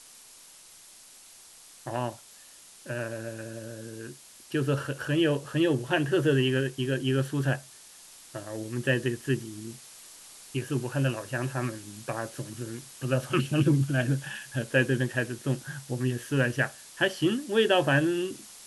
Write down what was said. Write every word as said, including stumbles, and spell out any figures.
哦，呃，就是很很有很有武汉特色的一个一个一个蔬菜啊，我们在这自己也是武汉的老乡，他们把种子不知道从哪弄过来的，在这边开始种，我们也试了一下，还行，味道反正